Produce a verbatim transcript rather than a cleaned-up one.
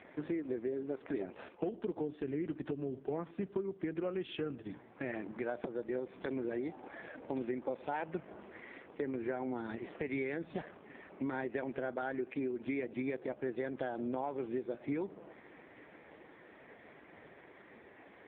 deveres das crianças. Outro conselheiro que tomou posse foi o Pedro Alexandre. É, graças a Deus estamos aí, fomos empossados, temos já uma experiência, mas é um trabalho que o dia a dia te apresenta novos desafios.